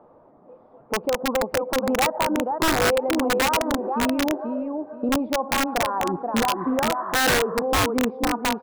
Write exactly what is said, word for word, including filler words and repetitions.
Porque eu conversei foi diretamente com ele, ele me garantiu e me jogou para trás. E a pior coisa que existe na